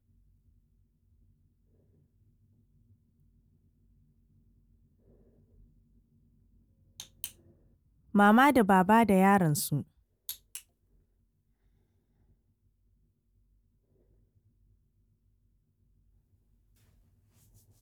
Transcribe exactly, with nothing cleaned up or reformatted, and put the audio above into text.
Mama da baba da yaransu.